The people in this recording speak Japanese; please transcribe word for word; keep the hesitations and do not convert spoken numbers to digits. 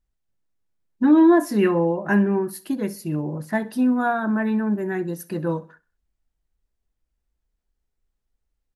飲みますよ。あの、好きですよ。最近はあまり飲んでないですけど、